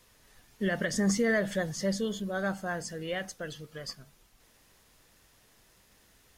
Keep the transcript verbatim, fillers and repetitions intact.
La presència dels francesos va agafar als aliats per sorpresa.